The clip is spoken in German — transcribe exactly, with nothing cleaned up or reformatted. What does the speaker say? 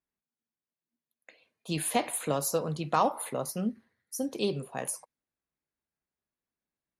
Die Fettflosse und die Bauchflossen sind ebenfalls